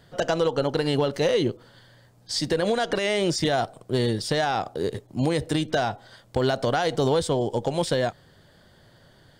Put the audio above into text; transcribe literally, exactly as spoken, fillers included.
atacando a los que no creen igual que ellos. Si tenemos una creencia, eh, sea eh, muy estricta por la Torá y todo eso, o, o como sea,